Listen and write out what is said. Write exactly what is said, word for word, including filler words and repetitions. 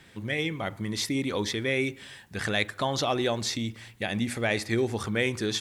mee, maar het ministerie, O C W, de Gelijke Kansen Alliantie, ja, en die verwijst heel veel gemeentes